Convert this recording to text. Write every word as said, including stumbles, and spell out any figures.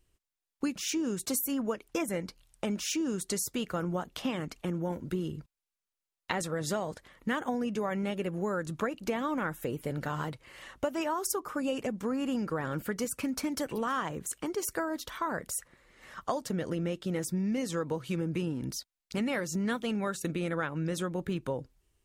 We choose to see what isn't and choose to speak on what can't and won't be. As a result, not only do our negative words break down our faith in God, but they also create a breeding ground for discontented lives and discouraged hearts, ultimately making us miserable human beings. And there is nothing worse than being around miserable people.